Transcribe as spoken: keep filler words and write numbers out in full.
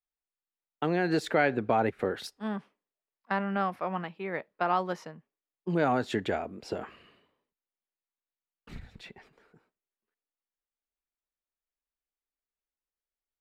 I'm going to describe the body first. Mm. I don't know if I want to hear it, but I'll listen. Well, it's your job, so.